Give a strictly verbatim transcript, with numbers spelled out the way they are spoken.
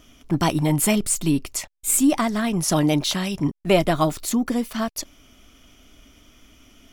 bei Ihnen selbst liegt. Sie allein sollen entscheiden, wer darauf Zugriff hat